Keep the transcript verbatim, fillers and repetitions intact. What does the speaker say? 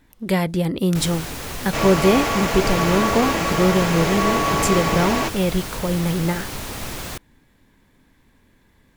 Guardian Angel. Akothee ni Peter Nyong'o, Gloria Muriru, Otile Brown, Eric Wainaina.